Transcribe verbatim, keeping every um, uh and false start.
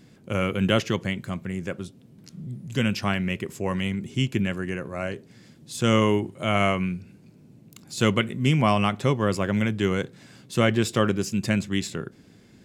an industrial paint company that was going to try and make it for me. He could never get it right. So, um, so, but meanwhile, in October, I was like, I'm going to do it. So I just started this intense research.